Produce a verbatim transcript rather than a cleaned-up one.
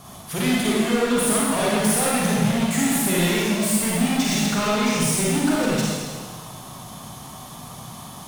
Fritz emin olursan aylık sadece bin iki yüz T L'ye istediğin çeşit kahveyi istediğin kadar için.